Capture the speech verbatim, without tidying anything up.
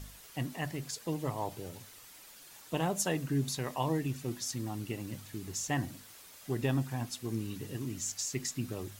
an ethics overhaul bill, but outside groups are already focusing on getting it through the Senate, where Democrats will need at least sixty votes.